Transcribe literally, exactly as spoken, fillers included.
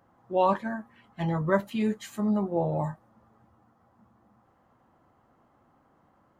water, and a refuge from the war.